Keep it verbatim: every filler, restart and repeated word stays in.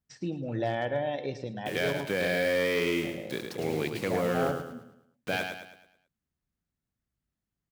simular eh, Death escenarios Day, the eh, Totally eh, Killer. digamos, That